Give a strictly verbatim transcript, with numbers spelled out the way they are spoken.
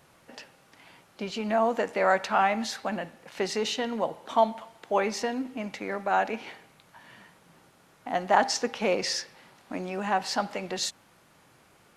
Did you know that there are times when a physician will pump poison into your body? And that's the case when you have something to